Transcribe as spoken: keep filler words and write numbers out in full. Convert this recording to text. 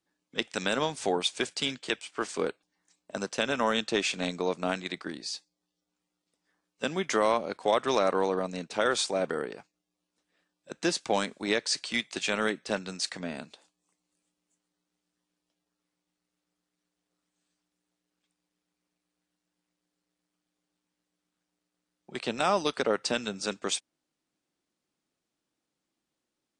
Make the minimum force fifteen kips per foot and the tendon orientation angle of ninety degrees. Then we draw a quadrilateral around the entire slab area. At this point, we execute the generate tendons command. We can now look at our tendons in perspective.